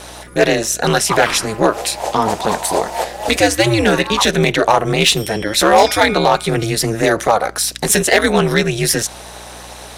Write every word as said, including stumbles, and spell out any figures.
That is, unless you've actually worked on the plant floor. Because then you know that each of the major automation vendors are all trying to lock you into using their products. And since everyone really uses